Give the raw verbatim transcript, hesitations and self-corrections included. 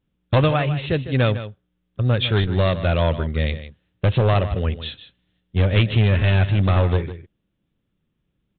Although I, he said, you know, I'm not sure he loved that Auburn game. That's a lot of points. You know, eighteen and a half, he modeled it